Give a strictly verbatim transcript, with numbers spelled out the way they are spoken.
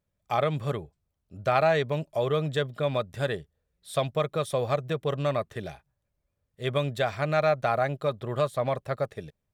ଆରମ୍ଭରୁ, ଦାରା ଏବଂ ଔରଙ୍ଗଜେବଙ୍କ ମଧ୍ୟରେ ସମ୍ପର୍କ ସୌହାର୍ଦ୍ଦ୍ୟପୂର୍ଣ୍ଣ ନଥିଲା, ଏବଂ ଜାହାନାରା ଦାରାଙ୍କ ଦୃଢ଼ ସମର୍ଥକ ଥିଲେ ।